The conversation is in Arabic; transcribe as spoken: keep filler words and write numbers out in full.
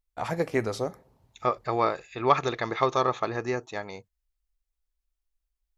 حاجة كده صح؟ اه، هو الواحدة اللي كان بيحاول يتعرف عليها ديت يعني